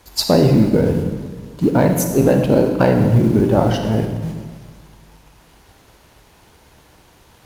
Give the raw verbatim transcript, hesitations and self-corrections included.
Zwei Hügel, die einst eventuell einen Hügel darstellten.